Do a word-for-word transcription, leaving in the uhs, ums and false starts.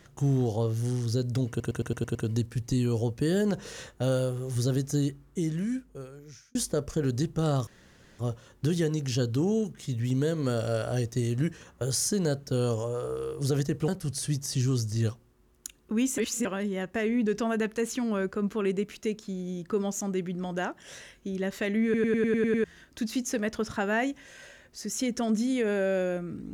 Vous êtes donc députée européenne. Euh, vous avez été élue euh, juste après le départ de Yannick Jadot, qui lui-même a été élu euh, sénateur. Euh, vous avez été plein tout de suite, si j'ose dire. Oui, c'est vrai, il n'y a pas eu de temps d'adaptation euh, comme pour les députés qui commencent en début de mandat. Il a fallu euh, tout de suite se mettre au travail. Ceci étant dit, euh,